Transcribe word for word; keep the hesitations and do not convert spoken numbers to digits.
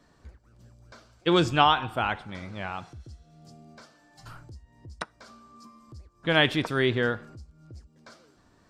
It was not in fact me. Yeah. Good night, G three here.